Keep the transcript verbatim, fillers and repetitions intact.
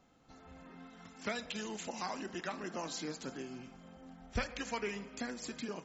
Thank you for how you began with us yesterday. Thank you for the intensity of